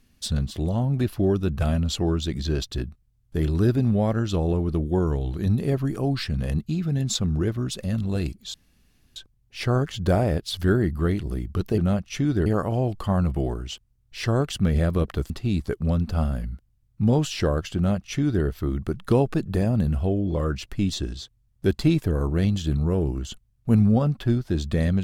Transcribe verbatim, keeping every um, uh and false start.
Since long before the dinosaurs existed, they live in waters all over the world, in every ocean, and even in some rivers and lakes. Sharks' diets vary greatly, but they do not chew. They are all carnivores. Sharks may have up to teeth at one time. Most sharks do not chew their food, but gulp it down in whole large pieces. The teeth are arranged in rows. When one tooth is damaged,